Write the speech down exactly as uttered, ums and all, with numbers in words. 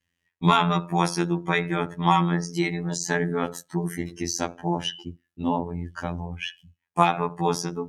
Мама по саду пойдет, мама с дерева сорвет туфельки, сапожки, новые колошки. Папа по саду